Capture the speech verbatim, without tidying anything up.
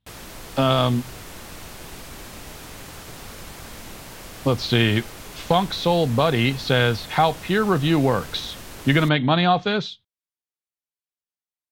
Um, let's see. Funk Soul Buddy says, how peer review works. You going to make money off this?